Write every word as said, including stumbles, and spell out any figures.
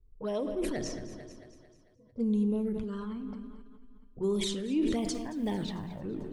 Well, Professor, Nemo replied, we'll show you better than that, I hope.